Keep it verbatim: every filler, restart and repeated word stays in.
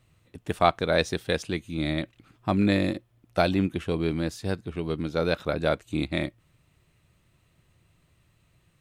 इत्तेफाक राय से फ़ैसले किए हैं। हमने तालीम के शोबे में, सेहत के शोबे में ज़्यादा अखराजात किए हैं।